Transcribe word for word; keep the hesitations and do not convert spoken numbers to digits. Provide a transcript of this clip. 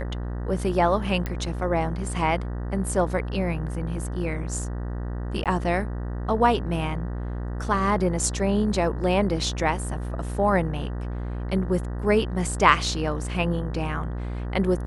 with a yellow handkerchief around his head and silver earrings in his ears. The other, a white man, clad in a strange, outlandish dress of a foreign make, and with great mustachios hanging down, and with